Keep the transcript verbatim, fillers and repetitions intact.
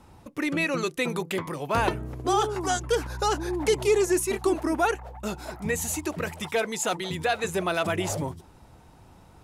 Primero lo tengo que probar. ¿Qué quieres decir con probar? Necesito practicar mis habilidades de malabarismo.